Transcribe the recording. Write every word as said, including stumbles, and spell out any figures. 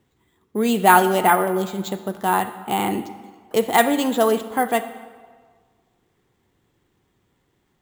reevaluate our relationship with God. And if everything's always perfect,